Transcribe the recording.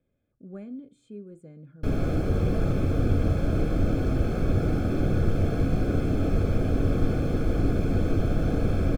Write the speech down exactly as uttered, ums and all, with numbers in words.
When she was in her